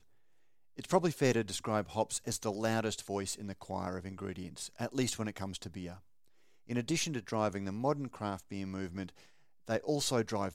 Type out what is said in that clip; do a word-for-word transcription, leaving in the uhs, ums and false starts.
It's probably fair to describe hops as the loudest voice in the choir of ingredients, at least when it comes to beer. In addition to driving the modern craft beer movement, they also drive